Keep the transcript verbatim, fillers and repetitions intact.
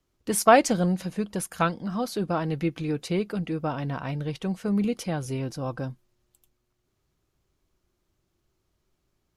Des Weiteren verfügt das Krankenhaus über eine Bibliothek und über eine Einrichtung für Militärseelsorge.